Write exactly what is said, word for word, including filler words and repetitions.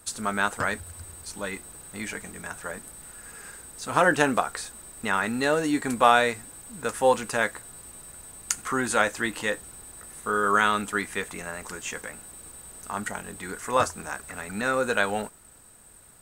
Just do my math right. It's late. I usually can do math right. So one hundred ten bucks. Now I know that you can buy the Folgertech Perusa i three kit for around three fifty, and that includes shipping. I'm trying to do it for less than that, and I know that I won't